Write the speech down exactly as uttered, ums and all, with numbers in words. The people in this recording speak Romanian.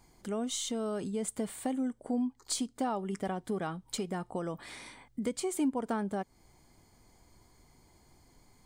Tloș este felul cum citeau literatura cei de acolo. De ce este importantă?